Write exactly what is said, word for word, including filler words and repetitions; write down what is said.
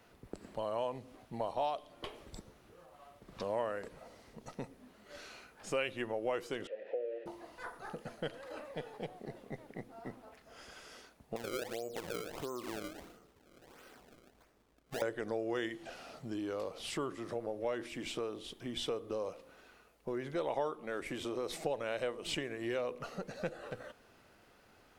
Am I on? Am I hot? All right. Thank you. My wife thinks I'm cold. Back in oh eight, the uh, surgeon told my wife, she says, he said, uh, well, he's got a heart in there. She says, that's funny, I haven't seen it yet.